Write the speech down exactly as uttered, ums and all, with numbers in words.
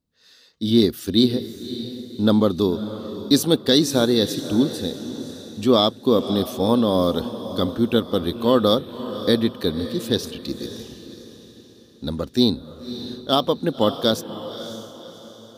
یہ فری ہے۔ نمبر دو، اس میں کئی سارے ایسی ٹولز ہیں جو آپ کو اپنے فون اور کمپیوٹر پر ریکارڈ اور ایڈٹ کرنے کی فیسلٹی دیتے ہیں۔ نمبر تین، آپ اپنے پوڈ کاسٹ